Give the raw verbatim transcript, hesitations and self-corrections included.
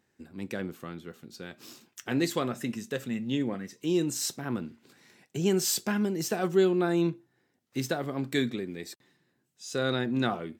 I mean, Game of Thrones reference there. And this one, I think, is definitely a new one. It's Ian Spammon. Ian Spammon, is that a real name? Is that? A, I'm Googling this. Surname? No.